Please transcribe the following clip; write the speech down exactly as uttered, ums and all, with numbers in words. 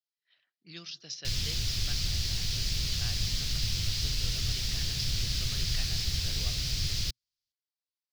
Llurs descendents van quedar lligats amb les poblacions nord-americanes i afroamericanes gradualment.